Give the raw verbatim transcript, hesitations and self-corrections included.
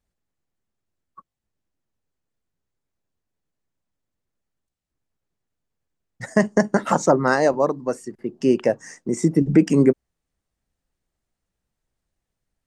حصل معايا برضه بس في الكيكة. نسيت البيكنج.